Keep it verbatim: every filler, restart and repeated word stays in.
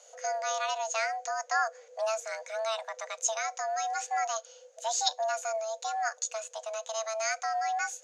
えられるじゃん等々皆さん考えることが違うと思いますので、ぜひ皆さんの意見も聞かせていただければなと思います。